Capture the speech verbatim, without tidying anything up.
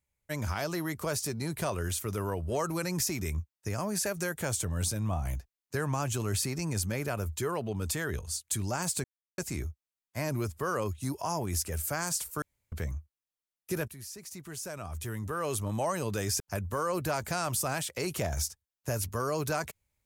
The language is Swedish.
Highly requested new colors for their award-winning seating, they always have their customers in mind. Their modular seating is made out of durable materials to last with you. And with Burrow, you always get fast, free shipping. Get up to sixty percent off during Burrow's Memorial Day at burrow dot com slash A cast. That's burrow dot com